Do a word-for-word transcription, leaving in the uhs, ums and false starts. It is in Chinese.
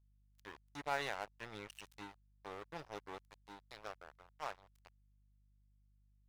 是西班牙殖民时期和共和国时期建造的文化遗产。